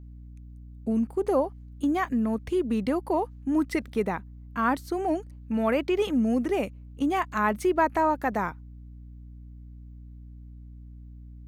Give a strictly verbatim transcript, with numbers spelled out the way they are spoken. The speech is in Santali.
ᱩᱱᱠᱩ ᱫᱚ ᱤᱧᱟᱹᱜ ᱱᱚᱛᱷᱤ ᱵᱤᱰᱟᱹᱣ ᱠᱚ ᱢᱩᱪᱟᱹᱫ ᱠᱮᱫᱟ ᱟᱨ ᱥᱩᱢᱩᱝ ᱢᱚᱬᱮ ᱴᱤᱲᱤᱡ ᱢᱩᱫᱽᱨᱮ ᱤᱧᱟᱹᱜ ᱟᱹᱨᱡᱤ ᱵᱟᱛᱟᱣ ᱟᱠᱟᱫᱟ ᱾